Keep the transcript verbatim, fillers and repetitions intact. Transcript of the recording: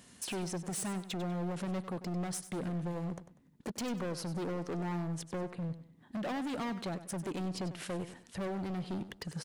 mysteries of the sanctuary of iniquity must be unveiled, the tables of the old alliance broken, and all the objects of the ancient faith thrown in a heap to the